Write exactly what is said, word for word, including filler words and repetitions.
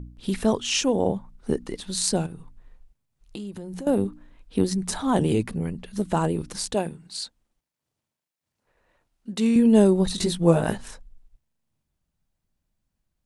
He felt sure that it was so, even though he was entirely ignorant of the value of the stones. "Do you know what it is worth?"